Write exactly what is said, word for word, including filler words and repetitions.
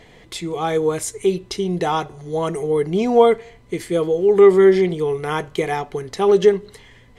to i O S eighteen point one or newer. If you have an older version, you'll not get Apple Intelligent.